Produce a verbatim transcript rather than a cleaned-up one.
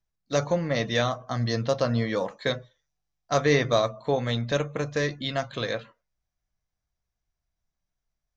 La commedia, ambientata a New York, aveva come interprete Ina Claire.